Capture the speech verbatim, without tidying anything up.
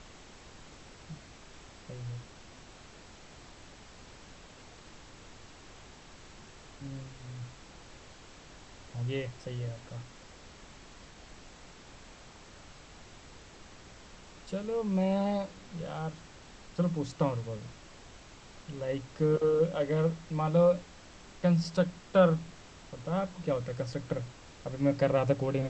हाँ ये सही है आपका। चलो मैं यार, चलो पूछता हूँ रुको। लाइक अगर मान लो कंस्ट्रक्टर, पता है आपको क्या होता है कंस्ट्रक्टर? अभी मैं कर रहा था कोडिंग